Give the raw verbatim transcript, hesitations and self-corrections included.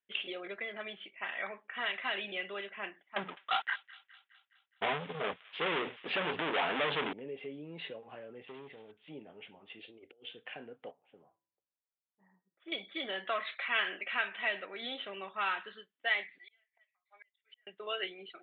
题，我就跟着他们一起看，然后看看了一年多就看看懂了。哦，所以虽然你不玩，但是里面那些英雄还有那些英雄的技能什么，其实你都是看得懂是吗？技技能倒是看看不太懂，英雄的话就是在职业赛场上面出现多的英雄，